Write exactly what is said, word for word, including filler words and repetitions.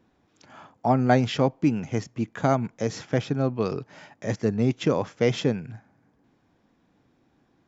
Online shopping has become as fashionable as the nature of fashion.